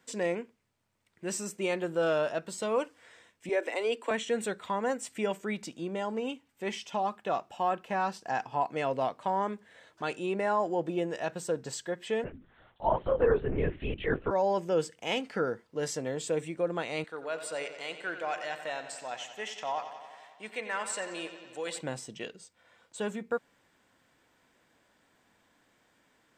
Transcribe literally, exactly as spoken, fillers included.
listening. This is the end of the episode. If you have any questions or comments, feel free to email me, fishtalk dot podcast at hotmail dot com. My email will be in the episode description. Also, there's a new feature for all of those Anchor listeners. So if you go to my Anchor website, anchor dot f m slash fishtalk, you can now send me voice messages. So if you prefer